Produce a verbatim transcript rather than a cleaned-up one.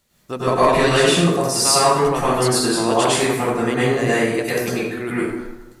The population of the southern province is largely from the Mende ethnic group.